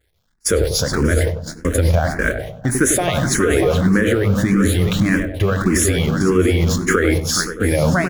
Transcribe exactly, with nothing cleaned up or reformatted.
So psychometrics, let's unpack that. It's the science, really, of measuring things you can't directly see, abilities, traits, you know. Right.